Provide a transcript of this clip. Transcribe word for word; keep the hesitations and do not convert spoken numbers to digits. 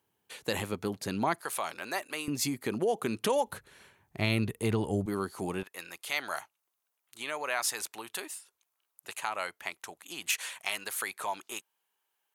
that have a built-in microphone, and that means you can walk and talk and it'll all be recorded in the camera. You know what else has Bluetooth? The Kato PackTalk Edge and the Freecom X.